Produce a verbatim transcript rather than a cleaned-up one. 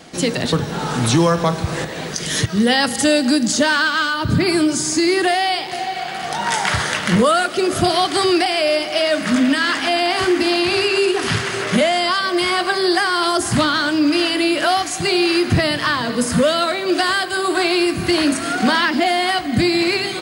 Zit er. Dior pak. Left a good job in the city, working for the mayor every night and day. Yeah, I never lost one minute of sleep, and I was worrying about the way things might have been.